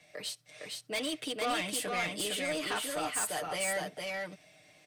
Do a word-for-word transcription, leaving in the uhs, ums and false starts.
Many people, Many people usually, have, usually thoughts have thoughts that they're, that they're